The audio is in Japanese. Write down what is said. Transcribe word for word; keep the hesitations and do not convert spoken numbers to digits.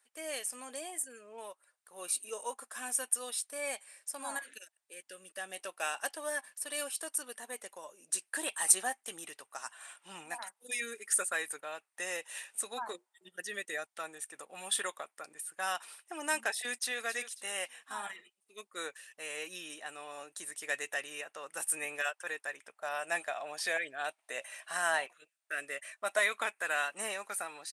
で、そのレーズンをこうしよーく観察をして、そのなんか、はい。えっと、見た目とか、あとはそれを一粒食べてこう、じっくり味わってみるとか、うん、なんかはそういうエクササイズがあって、すごい。はくい。初めてやったんですけど、面白かったんですが、でもなんか集中ができて、はい、すごく、えーいいあの、気づきが出たり、あと雑念が取れたりとか、なんか面白いなって、はい、思ったんで、またよかったらね、洋子さんも